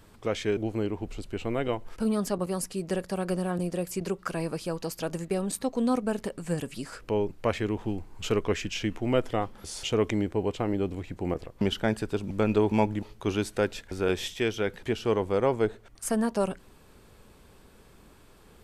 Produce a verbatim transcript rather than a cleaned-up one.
w klasie głównej ruchu przyspieszonego. Pełniący obowiązki dyrektora Generalnej Dyrekcji Dróg Krajowych i Autostrad w Białymstoku Norbert Wyrwich. Po pasie ruchu szerokości trzy i pół metra z szerokimi poboczami do dwa i pół metra. Mieszkańcy też będą mogli korzystać ze ścieżek pieszo-rowerowych. Senator